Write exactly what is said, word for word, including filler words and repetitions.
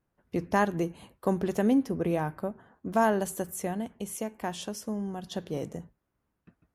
Più tardi, completamente ubriaco, va alla stazione e si accascia su un marciapiede.